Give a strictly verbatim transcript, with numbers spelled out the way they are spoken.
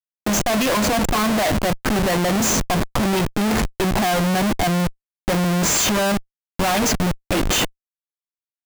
The study also found that the prevalence of cognitive impairment and dementia rise with age.